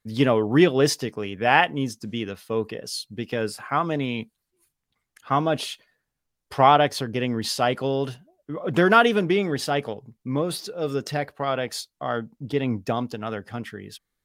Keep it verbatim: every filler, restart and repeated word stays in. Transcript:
you know, realistically, that needs to be the focus, because how many, how much products are getting recycled? They're not even being recycled. Most of the tech products are getting dumped in other countries.